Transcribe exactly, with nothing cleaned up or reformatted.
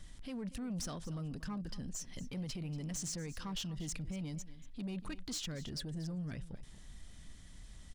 Hayward threw himself among the combatants, and imitating the necessary caution of his companions, he made quick discharges with his own rifle.